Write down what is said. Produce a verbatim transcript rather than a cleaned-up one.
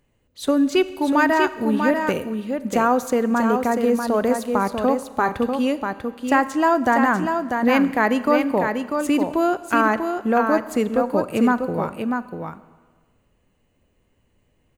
ᱥᱚᱧᱡᱤᱵ ᱠᱩᱢᱟᱨᱟᱜ ᱩᱭᱦᱟᱹᱨᱛᱮ ᱡᱟᱣ ᱥᱮᱨᱢᱟ ᱞᱮᱠᱟᱜᱮ ᱥᱚᱨᱮᱥ ᱯᱟᱴᱷᱚᱠ ᱯᱟᱴᱷᱚᱠᱤᱭᱟᱹ ᱪᱟᱪᱞᱟᱣ ᱫᱟᱱᱟᱝ ᱨᱮᱱ ᱠᱟᱹᱨᱤᱜᱚᱞ ᱠᱚ ᱥᱤᱨᱯᱟᱹ ᱟᱨ ᱞᱚᱜᱚᱫ ᱥᱤᱨᱯᱟᱹ ᱠᱚ ᱮᱢᱟ ᱠᱚᱣᱟ ᱾